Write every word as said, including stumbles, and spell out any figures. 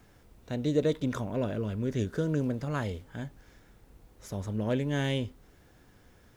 แทนที่จะได้กินของอร่อยอร่อยมือถือเครื่องนึงมันเท่าไหร่ฮะสองสามร้อยหรือไง